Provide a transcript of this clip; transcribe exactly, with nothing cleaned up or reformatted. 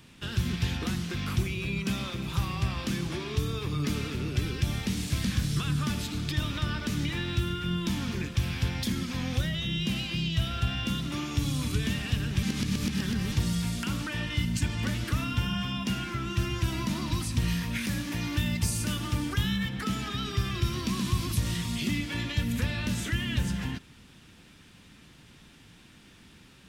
Like the queen of Hollywood, my heart's still not immune to the way you're moving. I'm ready to break all the rules and make some radical moves, even if there's risk.